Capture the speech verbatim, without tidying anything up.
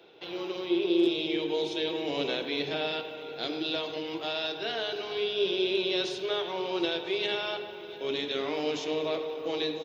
يبصرون بها أم لهم آذان يسمعون بها قل ادعوا شركاءكم